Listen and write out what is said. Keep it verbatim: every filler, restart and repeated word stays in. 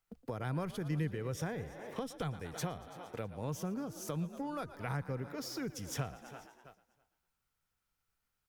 परामर्श दिने व्यवसाय फस्टाउँदैछ र मसँग सम्पूर्ण ग्राहकहरूको सूची छ।